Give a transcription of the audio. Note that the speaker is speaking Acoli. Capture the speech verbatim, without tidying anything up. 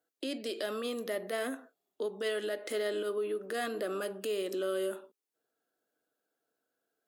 Idi Amin Dada obedo latelo lobo Uganda ma ger loyo.